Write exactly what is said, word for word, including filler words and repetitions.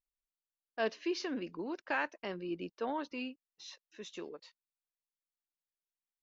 It fisum wie goedkard en wie dy tongersdeis ferstjoerd.